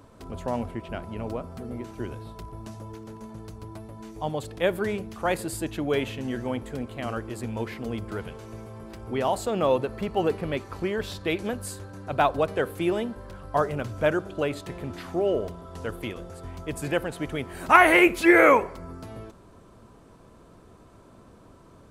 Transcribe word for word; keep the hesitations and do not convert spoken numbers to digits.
What's wrong with reaching out? You know what? We're going to get through this. Almost every crisis situation you're going to encounter is emotionally driven. We also know that people that can make clear statements about what they're feeling are in a better place to control their feelings. It's the difference between, I hate you!